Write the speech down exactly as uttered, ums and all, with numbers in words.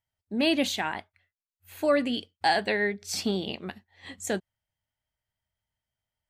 made a shot for the other team. So